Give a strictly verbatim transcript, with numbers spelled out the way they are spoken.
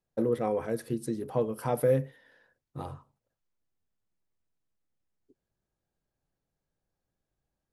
在路上我还是可以自己泡个咖啡啊。